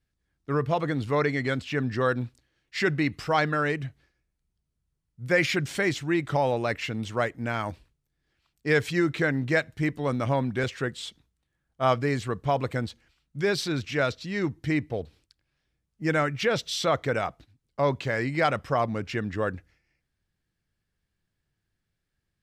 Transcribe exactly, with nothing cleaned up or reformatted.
The Republicans voting against Jim Jordan should be primaried. They should face recall elections right now. If you can get people in the home districts of these Republicans, this is just you people, you know, just suck it up. Okay, you got a problem with Jim Jordan.